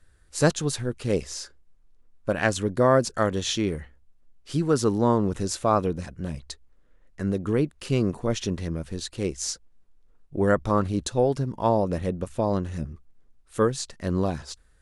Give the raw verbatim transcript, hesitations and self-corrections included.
Such was her case. But as regards Ardashir, he was alone with his father that night, and the great king questioned him of his case, whereupon he told him all that had befallen him, first and last.